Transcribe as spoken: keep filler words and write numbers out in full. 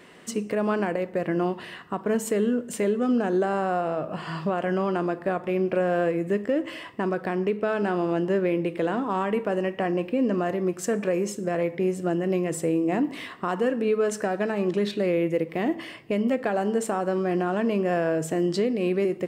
சீக்கிரமாக நடைபெறணும், அப்புறம் செல் செல்வம் நல்லா வரணும் நமக்கு அப்படின்ற இதுக்கு நம்ம கண்டிப்பாக நம்ம வந்து வேண்டிக்கலாம். ஆடி பதினெட்டு அன்னைக்கு இந்த மாதிரி மிக்சட் ரைஸ் வெரைட்டிஸ் வந்து நீங்கள் செய்யுங்க. அதர் வியூவர்ஸ்க்காக நான் இங்கிலீஷில் எழுதியிருக்கேன். எந்த கலந்த சாதம் வேணாலும் நீங்கள் செஞ்சு நெய்வேத்தியத்துக்கு